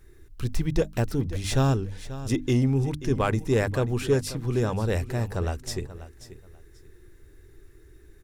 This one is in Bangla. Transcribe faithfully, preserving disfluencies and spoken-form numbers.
পৃথিবীটা এত বিশাল যে এই মুহূর্তে বাড়িতে একা বসে আছি বলে আমার একা একা লাগছে।